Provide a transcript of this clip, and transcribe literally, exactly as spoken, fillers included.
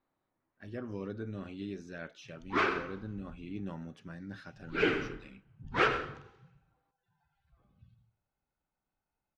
اگر وارد ناحیهی زرد شویم وارد ناحیهی نامطمئن خطرناک شدهایم.